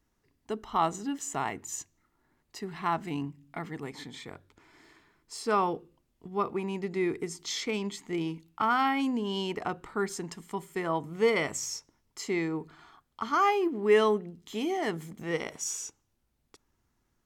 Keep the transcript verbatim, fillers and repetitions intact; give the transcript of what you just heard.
the positive sides to having a relationship. So what we need to do is change the I need a person to fulfill this to I will give this.